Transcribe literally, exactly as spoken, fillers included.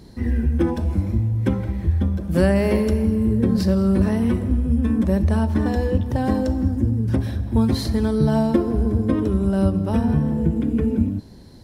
There's a land that I've heard of once in a lullaby.